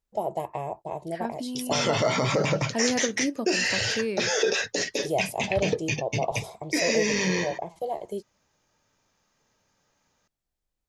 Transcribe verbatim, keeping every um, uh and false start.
about that app, but I've never Have actually you signed up. have you heard of Depop and stuff too? Yes, I've heard of Depop, but oh, I'm so over Depop. I feel like they